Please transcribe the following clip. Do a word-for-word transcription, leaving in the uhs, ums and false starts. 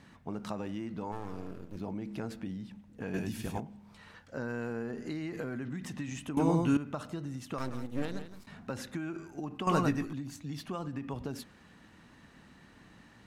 On a travaillé dans euh, désormais quinze pays euh, différents. Euh, et euh, le but, c'était justement de partir des histoires individuelles, parce que autant la dé- l'histoire des déportations